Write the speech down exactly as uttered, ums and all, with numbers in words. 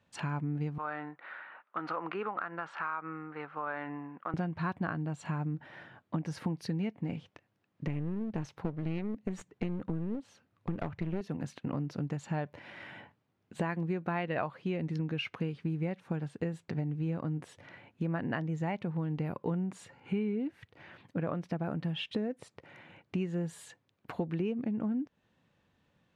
haben. Wir wollen unsere Umgebung anders haben, wir wollen unseren Partner anders haben und es funktioniert nicht. Denn das Problem ist in uns und auch die Lösung ist in uns und deshalb sagen wir beide auch hier in diesem Gespräch, wie wertvoll das ist, wenn wir uns jemanden an die Seite holen, der uns hilft oder uns dabei unterstützt, dieses Problem in uns